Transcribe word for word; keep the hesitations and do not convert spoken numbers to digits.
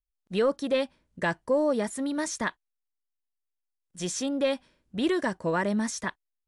病気で学校を休みました。地震でビルが壊れました。